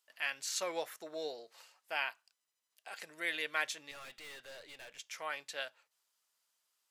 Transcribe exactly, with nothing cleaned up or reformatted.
and so off the wall that I can really imagine the idea that, you know, just trying to